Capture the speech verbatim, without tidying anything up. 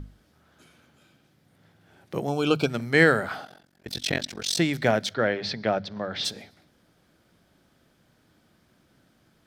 But when we look in the mirror, it's a chance to receive God's grace and God's mercy.